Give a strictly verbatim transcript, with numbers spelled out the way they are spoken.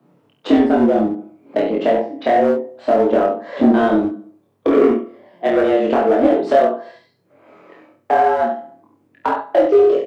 Chance on drum. Thank you, Chance. Chance Songjeong. Um, everybody knows you're talking about him. So, uh, I, I think